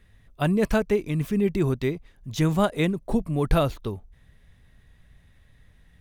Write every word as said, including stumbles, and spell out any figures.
अन्यथा ते इन्फिनिटी होते जेव्हा एन खूप मोठा असतो.